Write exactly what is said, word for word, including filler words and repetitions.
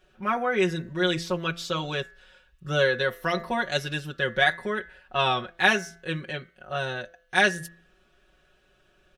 My worry isn't really so much so with their their front court as it is with their back court. Um, as uh, as